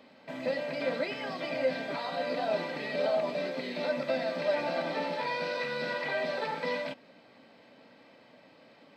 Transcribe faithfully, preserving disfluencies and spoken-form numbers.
Could be a real beginning. All you know, be alone with you. Let the band play now.